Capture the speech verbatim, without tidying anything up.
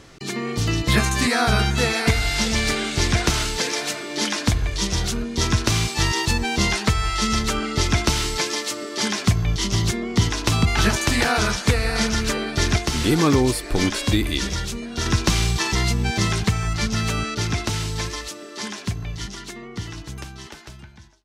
GEMALOS punkt de